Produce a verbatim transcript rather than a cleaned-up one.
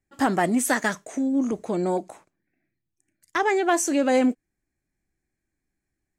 phambanisa kakhulu khonokho abanye basuke baye